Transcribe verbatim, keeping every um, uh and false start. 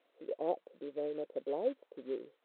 He ought to be very much obliged to you.